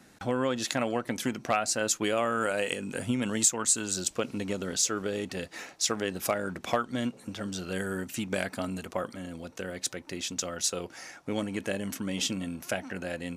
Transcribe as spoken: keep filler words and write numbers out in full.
We're really just kind of working through the process. We are, uh, the Human Resources is putting together a survey to survey the fire department in terms of their feedback on the department and what their expectations are. So we want to get that information and factor that in